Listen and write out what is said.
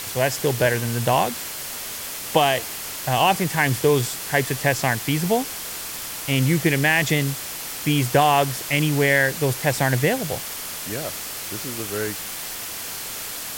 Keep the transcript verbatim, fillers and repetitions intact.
So that's still better than the dog. But uh, oftentimes those types of tests aren't feasible. And you can imagine these dogs anywhere those tests aren't available. Yeah, this is a very